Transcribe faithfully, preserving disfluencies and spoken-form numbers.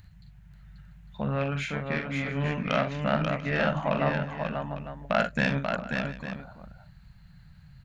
خدا رو شکر بیرون رفتم دیگه حالم حالم بد نمیکنه.